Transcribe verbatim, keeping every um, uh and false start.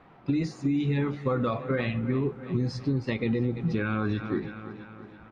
Please see here for Doctor Andrew Winston's academic genealogy tree.